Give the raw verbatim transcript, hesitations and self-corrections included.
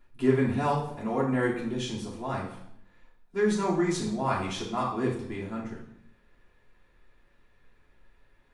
Given health and ordinary conditions of life, there is no reason why he should not live to be a hundred.